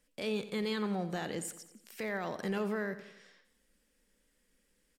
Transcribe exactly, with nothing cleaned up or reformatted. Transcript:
a, an animal that is feral. And over